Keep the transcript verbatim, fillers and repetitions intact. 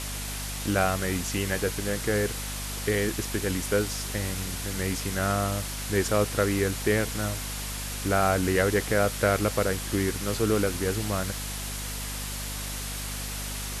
la medicina, ya tendrían que haber eh, especialistas en, en medicina de esa otra vida alterna. La ley habría que adaptarla para incluir no solo las vidas humanas,